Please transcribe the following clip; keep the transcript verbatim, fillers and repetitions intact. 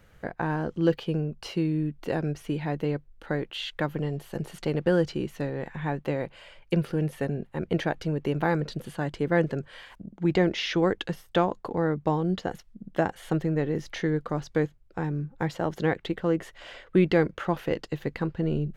uh, looking to um, see how they approach governance and sustainability, so how their influence and um, interacting with the environment and society around them. We don't short a stock or a bond. That's that's something that is true across both um, ourselves and our equity colleagues. We don't profit if a company